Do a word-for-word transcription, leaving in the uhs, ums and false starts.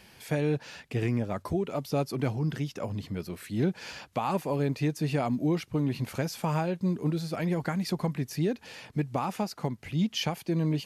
Fell, geringerer Kotabsatz und der Hund riecht auch nicht mehr so viel. Barf orientiert sich ja am ursprünglichen Fressverhalten und es ist eigentlich auch gar nicht so kompliziert. Mit Barfas Complete schafft ihr nämlich